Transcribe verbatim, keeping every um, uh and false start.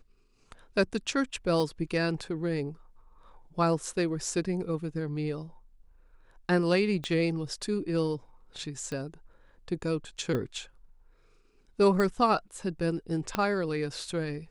that the church bells began to ring whilst they were sitting over their meal, and Lady Jane was too ill, she said, to go to church, though her thoughts had been entirely astray.